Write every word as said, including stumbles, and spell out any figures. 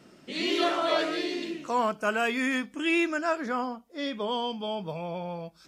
Quand elle a eu pris mon argent, et bon, bon, bon.